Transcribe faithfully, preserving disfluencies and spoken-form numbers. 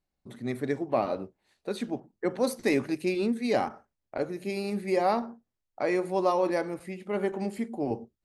que nem foi derrubado. Então, tipo, eu postei, eu cliquei em enviar. Aí eu cliquei em enviar, aí eu vou lá olhar meu feed para ver como ficou.